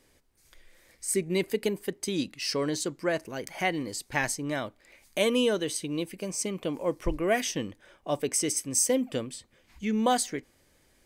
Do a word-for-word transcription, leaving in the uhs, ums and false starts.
Significant fatigue, shortness of breath, lightheadedness, passing out, any other significant symptom or progression of existing symptoms, you must return